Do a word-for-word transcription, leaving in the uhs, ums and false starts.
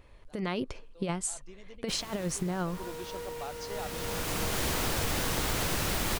The night, yes. The shadows, no.